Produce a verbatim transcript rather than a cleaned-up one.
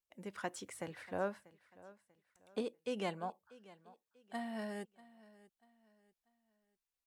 des pratiques self-love et également, heu